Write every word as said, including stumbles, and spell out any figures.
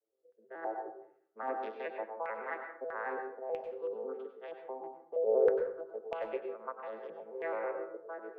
Mas de certa forma, o pode ser uma coisa melhor, pode